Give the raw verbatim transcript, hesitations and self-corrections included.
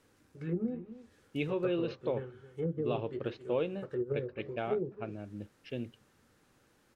Фіговий листок – благопристойне прикриття ганебних вчинків.